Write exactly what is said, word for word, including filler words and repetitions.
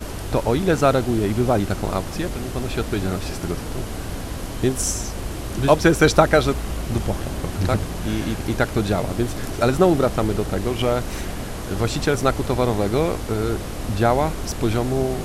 to o ile zareaguje i wywali taką aukcję, to nie ponosi odpowiedzialności z tego tytułu. Więc opcja jest też taka, że dupochron, tak? I, i, I tak to działa. Więc, ale znowu wracamy do tego, że właściciel znaku towarowego y, działa z poziomu